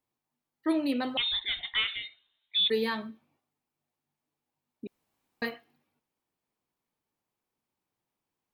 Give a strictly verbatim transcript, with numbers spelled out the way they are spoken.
พรุ่งนี้มันวันหรือยัง